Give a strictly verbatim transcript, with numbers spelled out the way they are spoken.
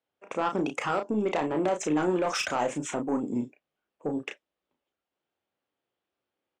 waren die Karten miteinander zu langen Lochstreifen verbunden. Punkt.